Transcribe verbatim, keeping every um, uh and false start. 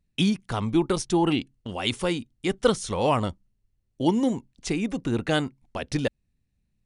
ഈ കമ്പ്യൂട്ടർ സ്റ്റോറിൽ വൈഫൈ എത്ര സ്ലോ ആണ്. ഒന്നും ചെയ്തു തീർക്കാൻ പറ്റില്ല.